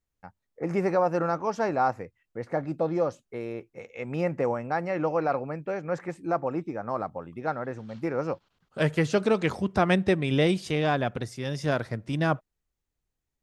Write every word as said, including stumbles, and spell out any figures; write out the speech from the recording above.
Él dice que va a hacer una cosa y la hace. Pero es que aquí todo Dios eh, eh, miente o engaña y luego el argumento es, no es que es la política, no, la política no, eres un mentiroso. Es que yo creo que justamente Milei llega a la presidencia de Argentina